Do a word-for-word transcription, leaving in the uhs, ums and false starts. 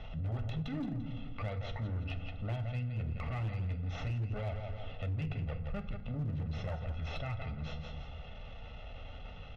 "What to do?" cried Scrooge, laughing and crying in the same breath, and making a perfect moon of himself with his stockings.